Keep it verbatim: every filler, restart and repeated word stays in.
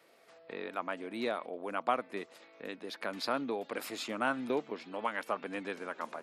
eh, la mayoría o buena parte eh, descansando o profesionando, pues no van a estar pendientes de la campaña.